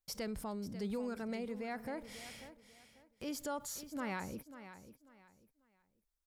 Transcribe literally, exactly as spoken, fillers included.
stem van de jongere medewerker, is dat, nou ja, ik,